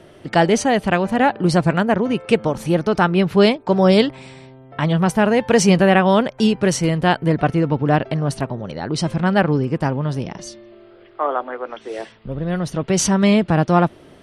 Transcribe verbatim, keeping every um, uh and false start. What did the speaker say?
La alcaldesa de Zaragoza era Luisa Fernanda Rudy, que por cierto también fue, como él, años más tarde, presidenta de Aragón y presidenta del Partido Popular en nuestra comunidad. Luisa Fernanda Rudy, ¿qué tal? Buenos días. Hola, muy buenos días. Lo primero, nuestro pésame para toda la